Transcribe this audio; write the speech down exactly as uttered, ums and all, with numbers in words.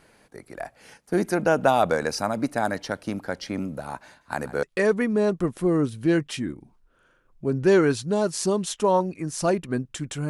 Twitter'da daha böyle sana bir tane çakayım kaçayım da hani böyle. Every man prefers virtue when there is not some strong incitement to